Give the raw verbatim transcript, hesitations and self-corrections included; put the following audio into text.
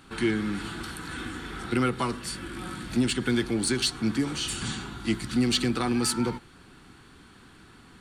Que a primeira parte tínhamos que aprender com os erros que cometemos e que tínhamos que entrar numa segunda parte.